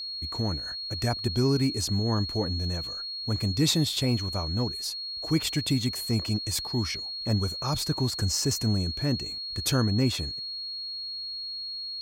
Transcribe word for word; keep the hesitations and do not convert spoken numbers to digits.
Corner. Adaptability is more important than ever. When conditions change without notice, quick strategic thinking is crucial. And with obstacles consistently impending, determination